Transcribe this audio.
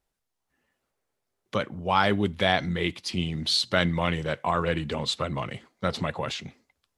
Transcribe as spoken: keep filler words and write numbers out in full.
But why would that make teams spend money that already don't spend money? That's my question.